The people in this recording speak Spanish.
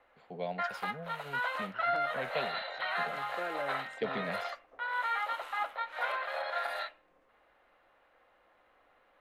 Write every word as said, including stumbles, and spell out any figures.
Jugábamos hace mucho tiempo. ¿Qué opinas?